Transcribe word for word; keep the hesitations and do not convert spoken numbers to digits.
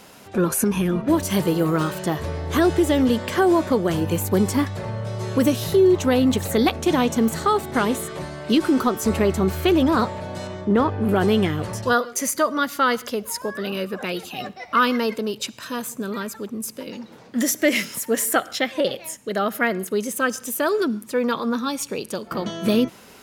Blossom Hill, whatever you're after, help is only Co-op away this winter. With a huge range of selected items half price, you can concentrate on filling up, not running out. Well, to stop my five kids squabbling over baking, I made them each a personalised wooden spoon. The spoons were such a hit with our friends, we decided to sell them through not on the high street dot com. They